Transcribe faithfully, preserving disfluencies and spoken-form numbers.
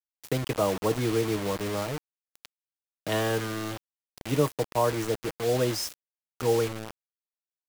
think about what you really want in life. And beautiful part is that you're always going